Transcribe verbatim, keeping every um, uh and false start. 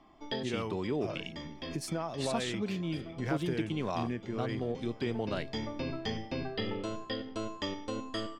土曜日、久しぶりに個人的には何の予定もない